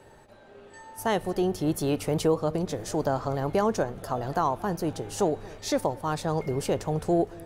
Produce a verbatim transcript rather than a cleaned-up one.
塞夫丁提及，全球和平指数的衡量标准考量到犯罪指数是否发生流血冲突。